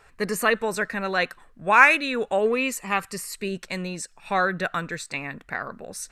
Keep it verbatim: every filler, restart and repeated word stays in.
The disciples are kind of like, why do you always have to speak in these hard to understand parables?